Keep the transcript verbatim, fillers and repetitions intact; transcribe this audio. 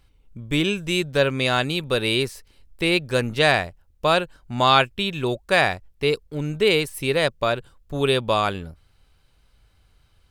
Bill दी दरम्यानी बरेस ते गंजा ऐ, पर मार्टी लौह्‌का ऐ ते उं'दे सिरै पर पूरे बाल न।